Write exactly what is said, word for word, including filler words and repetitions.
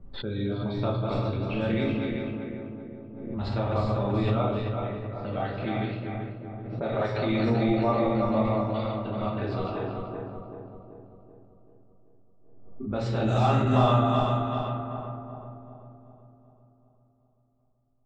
في المسافة الجري، مسافات طويلة، سبعة كيلو، سبعة كيلو ممر ممر المركز الأول. بس الآن ما